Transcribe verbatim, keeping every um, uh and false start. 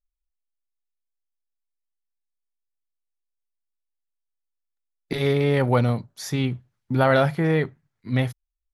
Eh, bueno, sí, la verdad es que me